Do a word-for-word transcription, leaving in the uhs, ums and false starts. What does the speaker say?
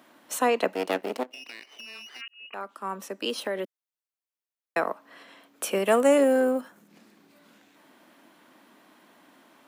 site w w w dot com, so be sure to go. Toodaloo!